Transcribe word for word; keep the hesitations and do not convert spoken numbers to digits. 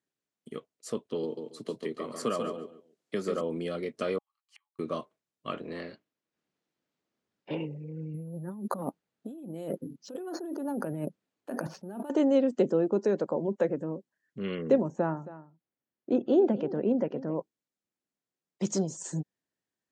よ外外というか空を夜空を見上げたような記憶があるね。へえ、なんかいいね。それはそれでなんかね、なんか砂場で寝るってどういうことよとか思ったけど、うでん。もさ、いいいんだけどいいんだけど、別にす